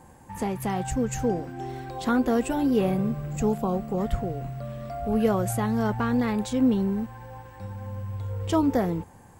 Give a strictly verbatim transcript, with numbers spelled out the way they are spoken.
在在处处，常得庄严诸佛国土，无有三恶八难之名。众等